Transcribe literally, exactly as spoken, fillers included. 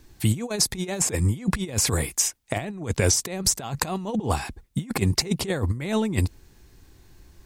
for U S P S and U P S rates. And with the Stamps dot com mobile app, you can take care of mailing and